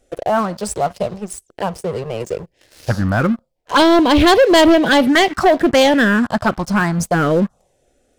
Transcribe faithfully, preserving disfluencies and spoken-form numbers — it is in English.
oh, I just love him. He's absolutely amazing. Have you met him? Um, I haven't met him. I've met Colt Cabana a couple times, though.